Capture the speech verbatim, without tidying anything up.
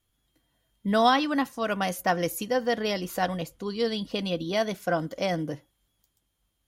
No hay una forma establecida de realizar un estudio de ingeniería de front-end.